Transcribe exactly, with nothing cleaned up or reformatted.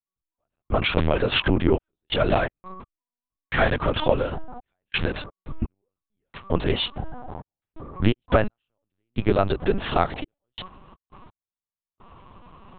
Man schon mal das Studio, ich allein. Keine Kontrolle. Schnitt. Und ich. Wie ich bei gelandet bin, fragt ich.